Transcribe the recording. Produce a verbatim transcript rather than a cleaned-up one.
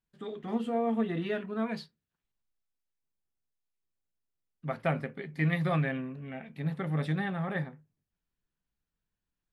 ¿Tú, tú has usado joyería alguna vez? Bastante. Pe- ¿Tienes dónde? ¿En la- ¿Tienes perforaciones en las orejas?